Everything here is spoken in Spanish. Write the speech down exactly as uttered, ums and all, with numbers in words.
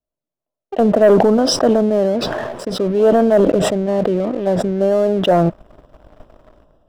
Entre algunos teloneros se subieron al escenario las Neon Young.